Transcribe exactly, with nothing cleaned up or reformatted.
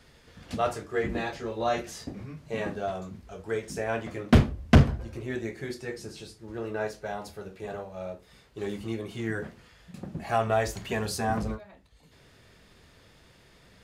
Lots of great natural lights mm-hmm. and um, a great sound. You can you can hear the acoustics. It's just really nice bounce for the piano. Uh, you know, you can even hear how nice the piano sounds.